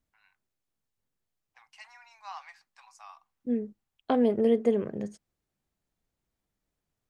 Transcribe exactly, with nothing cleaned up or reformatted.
でもキャニオニングは雨降ってもさ、うん。雨濡れてるもんだって。